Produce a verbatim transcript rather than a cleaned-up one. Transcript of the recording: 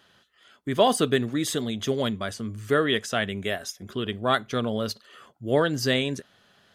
We've also been recently joined by some very exciting guests, including rock journalist Warren Zanes